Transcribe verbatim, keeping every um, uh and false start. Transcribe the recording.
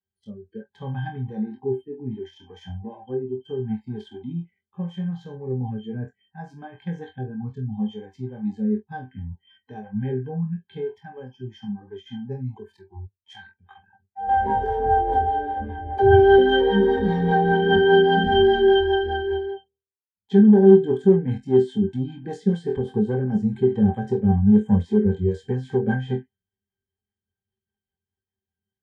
تا به همین دلیل گفتگویی داشته باشم با آقای دکتر مهدی سودی، کارشناس امور مهاجرت از مرکز خدمات مهاجرتی و ویزای پلکن در ملبورن که توجه شما را به شنیدن این گفتگو جلب می‌کنم. جناب آقای دکتر مهدی سودی، بسیار سپاسگزارم از اینکه دعوت برنامه فارسی رادیو اسپیس رو بخش